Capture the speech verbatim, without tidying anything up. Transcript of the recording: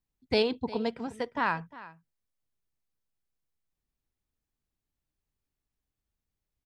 Tempo, como é que você tá?